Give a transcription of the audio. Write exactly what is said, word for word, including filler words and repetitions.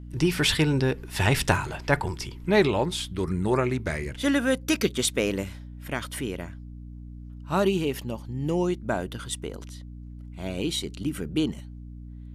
Die verschillende vijf talen, daar komt hij. Nederlands door Noralie Beijer. Zullen we tikkertje spelen? Vraagt Vera. Harry heeft nog nooit buiten gespeeld. Hij zit liever binnen.